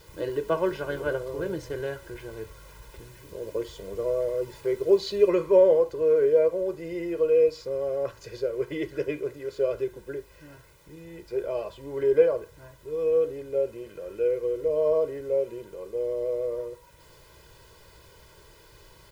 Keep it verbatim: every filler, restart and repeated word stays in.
Les paroles, j'arriverai à la retrouver, mais c'est l'air que j'avais. On ressondra, il fait grossir le ventre et arrondir les seins. C'est ça, oui, il sera découplé. Ouais. Ah, si vous voulez l'air. Ouais. La li la li la l'air la li la li la la.